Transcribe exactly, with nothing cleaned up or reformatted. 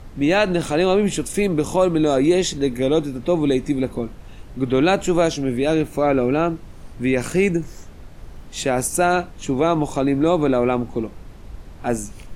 מיד נחלים רבים שוטפים בכל מלוא היש לגלות את הטוב ולהיטיב לכל. גדולה תשובה שמביאה רפואה לעולם, ויחיד שעשה תשובה מוחלים לו ולעולם כולו. אז